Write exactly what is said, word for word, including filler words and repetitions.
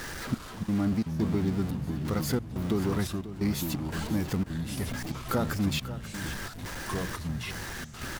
Амбиции были процент долю России довести на этом, как значит, как значит.